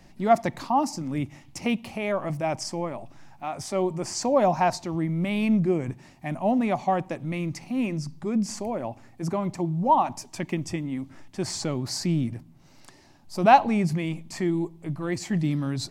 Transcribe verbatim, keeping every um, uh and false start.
You have to constantly take care of that soil. Uh, so the soil has to remain good, and only a heart that maintains good soil is going to want to continue to sow seed. So that leads me to Grace Redeemer's